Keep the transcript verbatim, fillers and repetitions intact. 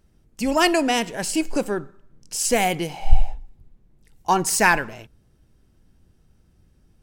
The Orlando Magic, uh, Steve Clifford said on Saturday